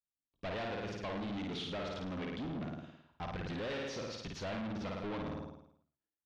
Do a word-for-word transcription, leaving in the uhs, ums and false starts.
Порядок исполнения государственного гимна определяется специальным законом.